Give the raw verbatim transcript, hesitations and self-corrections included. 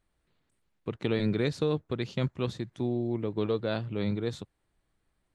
Porque los ingresos, por ejemplo, si tú lo colocas, los ingresos